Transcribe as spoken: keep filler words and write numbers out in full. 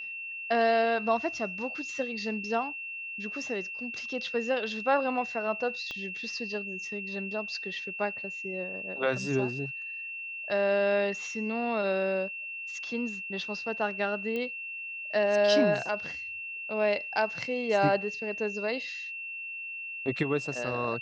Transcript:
Euh, bah en fait, il y a beaucoup de séries que j'aime bien. Du coup, ça va être compliqué de choisir. Je vais pas vraiment faire un top, je vais plus te dire des séries que j'aime bien parce que je fais pas classer euh, comme Vas-y, ça. vas-y. Euh, sinon, euh, Skins, mais je pense pas t'as regardé. Euh, Skins. après, ouais, après il y C'est... a Desperate Housewives. Ok, ouais, ça, c'est Euh, un